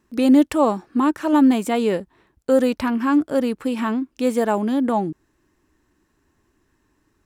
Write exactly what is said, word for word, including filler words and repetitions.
बेनोथ' मा खालामनाय जायो, ओरै थांहां ओरै फैहां गेजेरावनो दं।